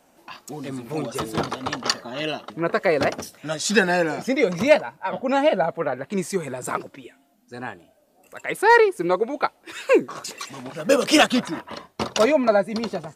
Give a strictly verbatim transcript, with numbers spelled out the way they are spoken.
Unataka hela eh? Na shida na hela. Si ndio hela? Ah, kuna hela hapo lakini sio hela zangu pia. Za nani? Za Kaisari, si mnakumbuka? Mama utabeba kila kitu. Kwa hiyo mnalazimisha sasa.